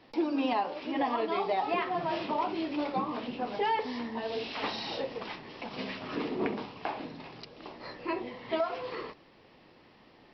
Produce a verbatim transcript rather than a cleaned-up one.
Tune me out. You're not going to do that. Yeah. Shush.